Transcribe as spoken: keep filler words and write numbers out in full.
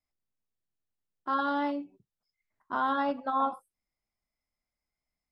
Ai, ai, nossa.